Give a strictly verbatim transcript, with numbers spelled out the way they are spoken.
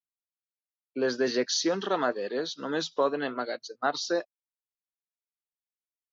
Les dejeccions ramaderes només poden emmagatzemar-se